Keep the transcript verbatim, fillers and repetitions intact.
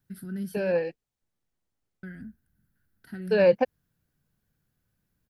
服那些对人，太厉害了。对他